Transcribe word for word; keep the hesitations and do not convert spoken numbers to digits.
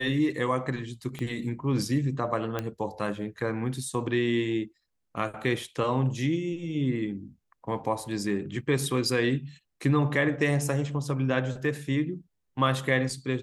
aí eu acredito que, inclusive, estava lendo uma reportagem que é muito sobre a questão de, como eu posso dizer, de pessoas aí que não querem ter essa responsabilidade de ter filho, mas querem se, pre-